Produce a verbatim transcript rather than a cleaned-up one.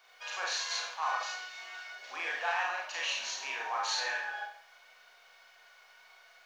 Twists of policy. We are dialecticians, Peter once said.